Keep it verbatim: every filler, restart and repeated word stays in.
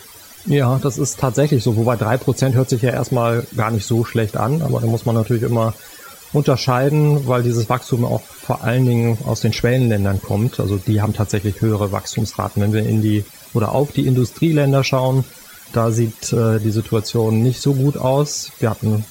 Ja, das ist tatsächlich so, wobei drei Prozent hört sich ja erstmal gar nicht so schlecht an, aber da muss man natürlich immer unterscheiden, weil dieses Wachstum auch vor allen Dingen aus den Schwellenländern kommt. Also die haben tatsächlich höhere Wachstumsraten. Wenn wir in die oder auf die Industrieländer schauen, da sieht äh, die Situation nicht so gut aus. Wir hatten